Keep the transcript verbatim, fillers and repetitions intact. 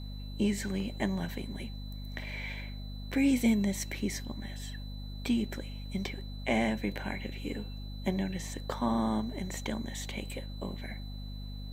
easily and lovingly. Breathe in this peacefulness deeply into every part of you and notice the calm and stillness take it over.